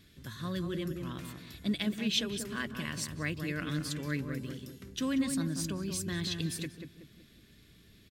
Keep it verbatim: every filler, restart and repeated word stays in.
The Hollywood Improv, and every show is podcast right here on Storyworthy. Join us on the Story Smash Instagram.